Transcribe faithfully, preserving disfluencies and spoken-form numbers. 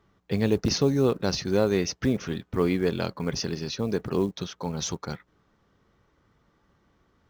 En el episodio La ciudad de Springfield prohíbe la comercialización de productos con azúcar.